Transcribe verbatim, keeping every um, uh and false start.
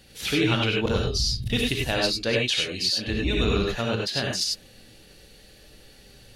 three hundred wills, fifty thousand date trees, and innumerable colored tents.